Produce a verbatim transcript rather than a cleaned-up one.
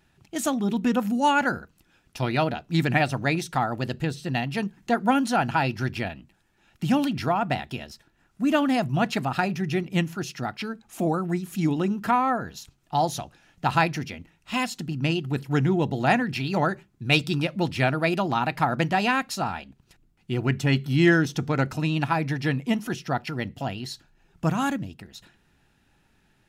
is a little bit of water. Toyota even has a race car with a piston engine that runs on hydrogen. The only drawback is we don't have much of a hydrogen infrastructure for refueling cars. Also, the hydrogen has to be made with renewable energy, or making it will generate a lot of carbon dioxide. It would take years to put a clean hydrogen infrastructure in place, but automakers,